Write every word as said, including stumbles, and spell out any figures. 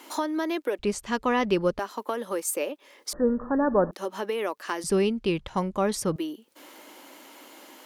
সন্মানে প্ৰতিষ্ঠা কৰা দেৱতাসকল হৈছে শৃংখলাবদ্ধভাৱে ৰখা জৈন তীৰ্থংকৰ ছবি।